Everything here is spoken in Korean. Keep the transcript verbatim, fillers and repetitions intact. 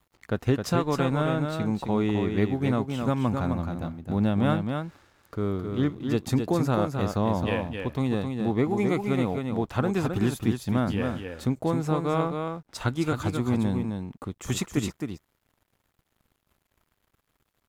그러니까 대차 거래는 지금 거의 외국인하고 기관만 가능합니다. 뭐냐면 그 일, 이제 증권사에서 예, 예. 보통 이제 뭐 외국인과 기관이 뭐, 뭐 다른 데서 빌릴 수도 있지만 예, 예. 증권사가, 증권사가 자기가, 자기가 가지고, 가지고 있는 그 주식들이, 주식들이